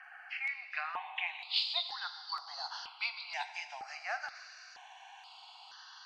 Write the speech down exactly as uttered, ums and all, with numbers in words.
Txinga, onken sekulako golpea, bi mila eta hogeian,